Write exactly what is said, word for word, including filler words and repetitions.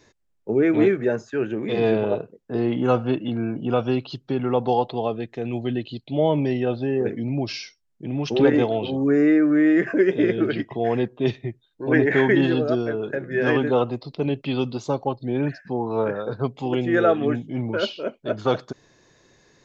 Oui, oui, bien sûr, je, oui, je me Et, rappelle. et il avait, il, il avait équipé le laboratoire avec un nouvel équipement, mais il y avait Oui, une mouche, une mouche qui l'a oui, dérangé. oui, oui, oui, Et du oui, coup, on était, on oui, était oui, je obligé me rappelle de, très de bien. Et de, regarder tout un épisode de cinquante minutes pour, euh, pour pour tuer une, la mouche. une, une mouche. Exact.